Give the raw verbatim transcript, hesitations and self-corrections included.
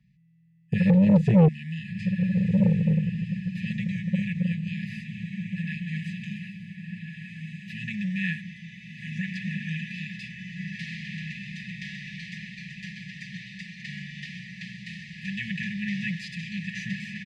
Anything in your mind. Finding who murdered my wife and our beautiful daughter. Finding the man who ripped my world apart. I knew he'd go to any lengths to hide the truth.